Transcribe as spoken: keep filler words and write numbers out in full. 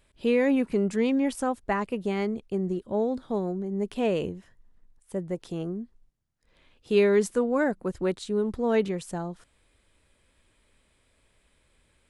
"Here you can dream yourself back again in the old home in the cave," said the king. "Here is the work with which you employed yourself."